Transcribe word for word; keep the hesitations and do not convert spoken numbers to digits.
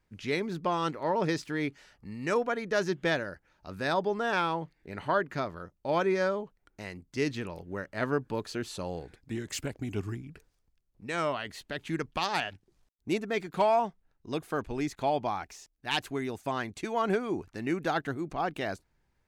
James Bond Oral History, Nobody Does It Better. Available now in hardcover, audio, and digital, wherever books are sold. Do you expect me to read? No, I expect you to buy it. Need to make a call? Look for a police call box. That's where you'll find Two on Who, the new Doctor Who podcast.